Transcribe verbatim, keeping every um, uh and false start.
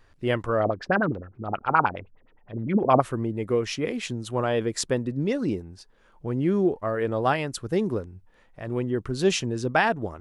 The Emperor Alexander, not I. And you offer me negotiations when I have expended millions, when you are in alliance with England, and when your position is a bad one.